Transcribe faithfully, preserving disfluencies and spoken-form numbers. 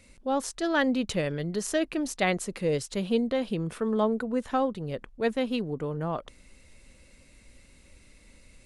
While still undetermined, a circumstance occurs to hinder him from longer withholding it, whether he would or not.